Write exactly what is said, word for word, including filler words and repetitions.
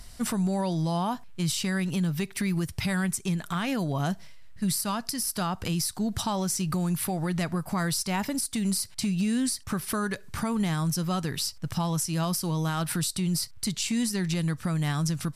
for Moral Law is sharing in a victory with parents in Iowa who sought to stop a school policy going forward that requires staff and students to use preferred pronouns of others. The policy also allowed for students to choose their gender pronouns and for